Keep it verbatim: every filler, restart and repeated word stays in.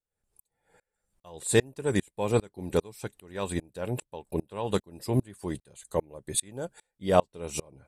El centre disposa de comptadors sectorials interns pel control de consums i fuites, com la piscina i altres zones.